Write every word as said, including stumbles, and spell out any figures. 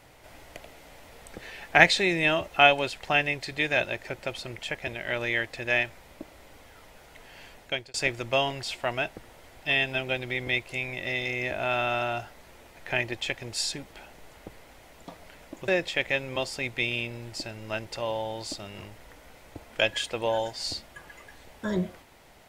Actually, you know, I was planning to do that. I cooked up some chicken earlier today. Going to save the bones from it, and I'm going to be making a uh, kind of chicken soup. With the chicken, mostly beans and lentils and vegetables. Fun.